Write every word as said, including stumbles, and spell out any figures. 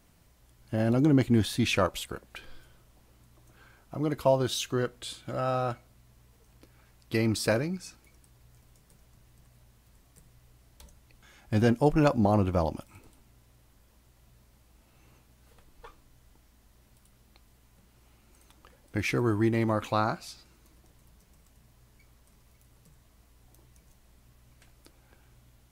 And I'm going to make a new C sharp script. I'm going to call this script uh, game settings. And then open it up Mono Development. Make sure we rename our class.